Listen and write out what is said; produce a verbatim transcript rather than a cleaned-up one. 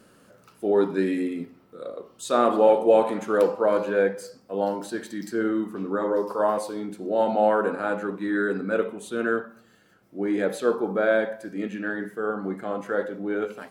for the uh, sidewalk walking trail project along sixty-two from the railroad crossing to Walmart and Hydro Gear and the medical center. We have circled back to the engineering firm we contracted with